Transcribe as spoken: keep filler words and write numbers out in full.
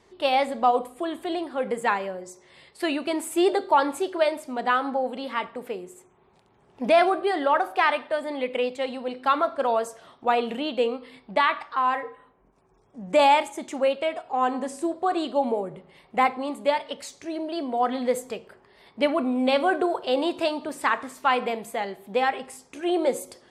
cares about fulfilling her desires. So you can see the consequence Madame Bovary had to face. There would be a lot of characters in literature you will come across while reading that are there situated on the superego mode. That means they are extremely moralistic. They would never do anything to satisfy themselves. They are extremist